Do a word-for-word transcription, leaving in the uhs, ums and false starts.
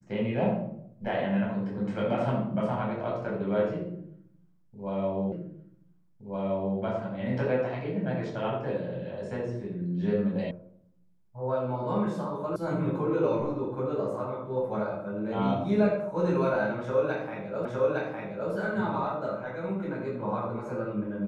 تاني ده. لا يعني انا كنت كنت ف- بفهم بفهم حاجات اكتر دلوقتي. و... و... و- وبفهم يعني. انت انت حكيت انك اشتغلت اساسي في الجيم ده يعني. هو الموضوع مش صعب خالص ان كل العروض وكل الاسعار مكتوبه في ورقه، فاللي اه. بيجي لك خد الورقه. انا مش هقول لك حاجه، لو مش هقول لك حاجه لو سالني على عرض او حاجه ممكن اجيب له عرض مثلا من